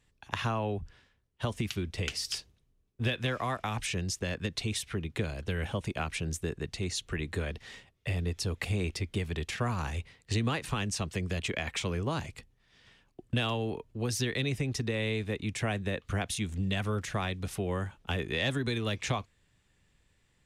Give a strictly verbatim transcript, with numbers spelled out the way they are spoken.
how healthy food tastes. That there are options that, that taste pretty good. There are healthy options that, that taste pretty good. And it's okay to give it a try because you might find something that you actually like. Now, was there anything today that you tried that perhaps you've never tried before? I, everybody liked chocolate.